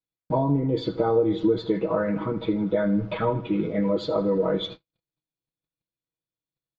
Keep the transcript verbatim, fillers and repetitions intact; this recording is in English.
All municipalities listed are in Huntingdon County unless otherwise